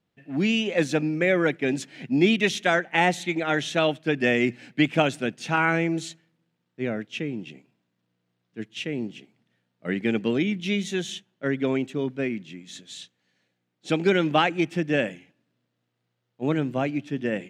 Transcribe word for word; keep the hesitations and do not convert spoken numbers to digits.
we as Americans need to start asking ourselves today, because the times, they are changing. They're changing. Are you going to believe Jesus, or are you going to obey Jesus? So I'm going to invite you today. I want to invite you today